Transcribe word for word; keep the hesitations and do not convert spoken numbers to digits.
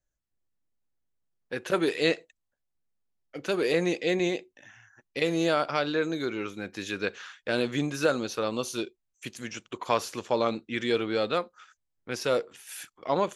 E tabii e, tabii en iyi en iyi en iyi hallerini görüyoruz neticede. Yani Vin Diesel mesela nasıl fit vücutlu, kaslı falan iri yarı bir adam. Mesela f- ama